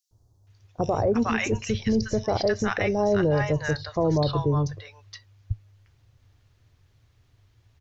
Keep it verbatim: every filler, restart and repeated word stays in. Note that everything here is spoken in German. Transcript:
Aber eigentlich, Aber eigentlich ist es nicht das Ereignis alleine, das das Trauma bedingt.